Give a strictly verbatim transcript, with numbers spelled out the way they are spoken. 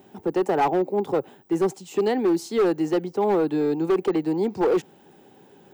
peut-être à la rencontre des institutionnels, mais aussi euh, des habitants euh, de Nouvelle-Calédonie pour